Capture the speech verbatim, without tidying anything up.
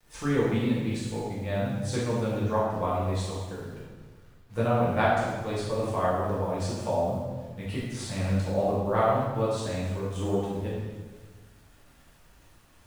Three obedient beasts spoke again, signaled them to drop the body they still carried. Then I went back to the place by the fire where the bodies had fallen, and kicked the sand until all the brown blood stains were absorbed in it.